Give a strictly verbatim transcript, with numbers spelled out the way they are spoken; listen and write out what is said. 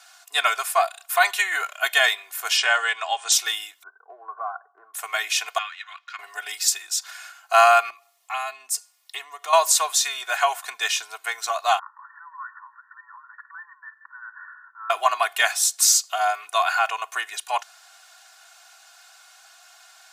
you know, the fa- thank you again for sharing, obviously, all of that information about your upcoming releases. Um, and in regards to, obviously, the health conditions and things like that, uh, one of my guests um, that I had on a previous pod.